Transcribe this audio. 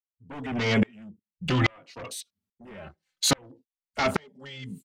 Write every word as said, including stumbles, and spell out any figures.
boogeyman that you do not trust. Yeah. So I think we've